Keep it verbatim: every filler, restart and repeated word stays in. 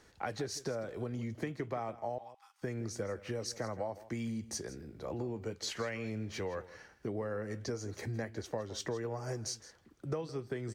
I just, uh, when you think about all the things that are just kind of offbeat and a little bit strange, or where it doesn't connect as far as the storylines, those are the things